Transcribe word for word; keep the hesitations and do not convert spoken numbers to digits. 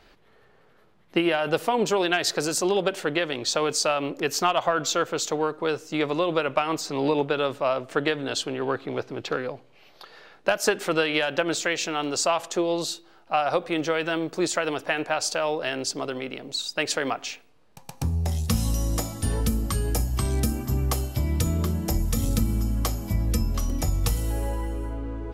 The, uh, the foam's really nice because it's a little bit forgiving. So it's, um, it's not a hard surface to work with. You have a little bit of bounce and a little bit of uh, forgiveness when you're working with the material. That's it for the uh, demonstration on the soft tools. I uh, hope you enjoy them. Please try them with Pan Pastel and some other mediums. Thanks very much.